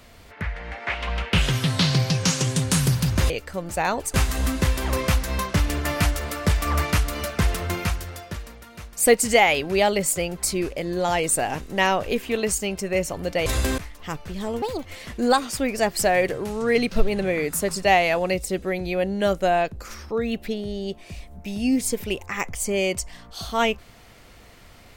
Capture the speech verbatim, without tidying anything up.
It comes out. So today we are listening to Eliza. Now, if you're listening to this on the day, happy Halloween. Last week's episode really put me in the mood. So today I wanted to bring you another creepy, beautifully acted, high